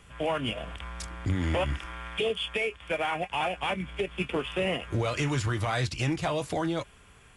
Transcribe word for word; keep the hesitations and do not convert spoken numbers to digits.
California. Mm. Well, it states that I, I, I'm fifty percent. Well, it was revised in California.